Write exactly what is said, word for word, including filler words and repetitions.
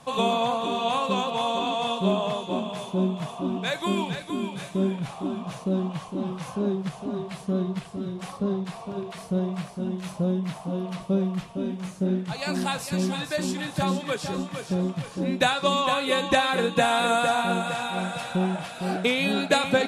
اگر خسته شدی بشینید تموم بشه. دوای دردم این دفعه